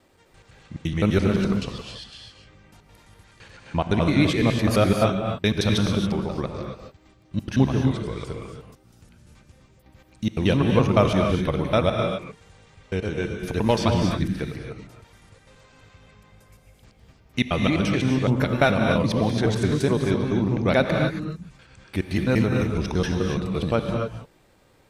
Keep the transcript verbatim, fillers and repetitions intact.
millones de personas. Madrid es una ciudad densamente poblada, mucho más que Barcelona. Y algunos barrios en particular eh, formamos más difícil. Y Madrid es un huracán ahora mismo, es el centro de un huracán que tiene repercusión en toda España.